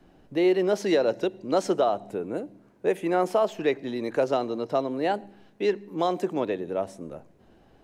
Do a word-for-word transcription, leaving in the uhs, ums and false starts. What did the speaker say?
değeri nasıl yaratıp nasıl dağıttığını ve finansal sürekliliğini kazandığını tanımlayan bir mantık modelidir aslında.